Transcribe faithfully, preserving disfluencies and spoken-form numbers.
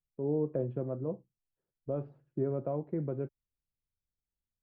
तो टेंशन मत लो। बस ये बताओ कि बजट।